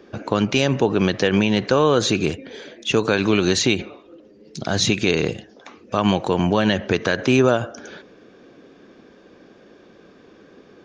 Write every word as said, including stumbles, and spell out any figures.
con tiempo que me termine todo, así que yo calculo que sí. Así que vamos con buena expectativa.